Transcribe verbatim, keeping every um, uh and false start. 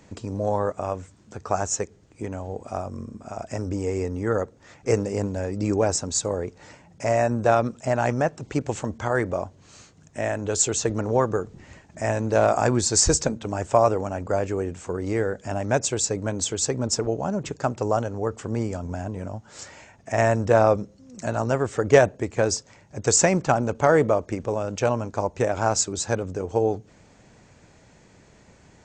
Thinking more of the classic, you know, um, uh, M B A in Europe, in in the U S. I'm sorry, and um, and I met the people from Paribas, and uh, Sir Sigmund Warburg, and uh, I was assistant to my father when I graduated for a year, and I met Sir Sigmund. And Sir Sigmund said, "Well, why don't you come to London and work for me, young man?" You know, and um, and I'll never forget, because at the same time, the Paribas people, a gentleman called Pierre Haas, who was head of the whole